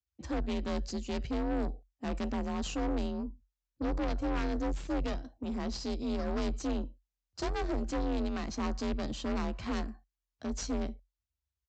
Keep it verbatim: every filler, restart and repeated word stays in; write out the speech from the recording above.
特别的直觉偏误来跟大家说明。如果听完了这四个，你还是意犹未尽，真的很建议你买下这本书来看。而且